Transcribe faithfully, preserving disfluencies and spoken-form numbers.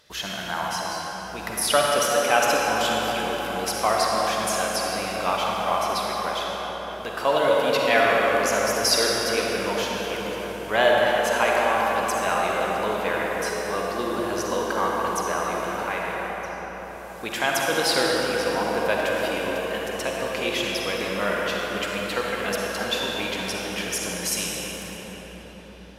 Motion analysis. We construct a stochastic motion field from the sparse motion sets using a Gaussian process regression. The color of each arrow represents the certainty of the motion field. Red has high confidence value and low variance, while blue has low confidence value and high variance. We transfer the certainties along the vector field and detect locations where they merge, which we interpret as potential regions of interest in the scene.